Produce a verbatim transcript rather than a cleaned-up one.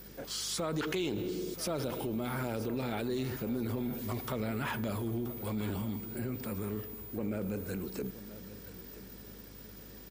الصادقين صادقوا ما عاهدوا الله عليه، فمنهم من قضى نحبه ومنهم من ينتظر وما بدلوا تبديلا.